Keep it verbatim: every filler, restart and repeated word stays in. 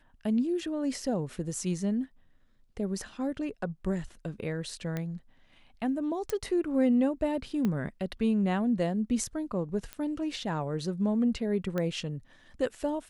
Unusually so for the season, there was hardly a breath of air stirring, and the multitude were in no bad humor at being now and then besprinkled with friendly showers of momentary duration that fell